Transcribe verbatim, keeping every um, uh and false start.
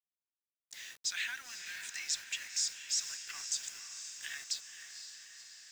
So how do I move these objects, select parts of them, and